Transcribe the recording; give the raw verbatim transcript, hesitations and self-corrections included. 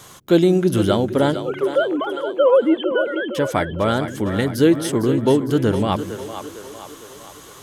कलिंग झुजा उपरांत च्या फाटबळांत फुडलें जैत सोडून बौध्द धर्म आपणायलो.